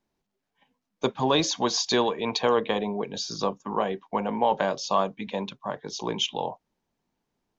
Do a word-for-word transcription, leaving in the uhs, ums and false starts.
The police was still interrogating witnesses of the rape when a mob outside began to practice lynch law.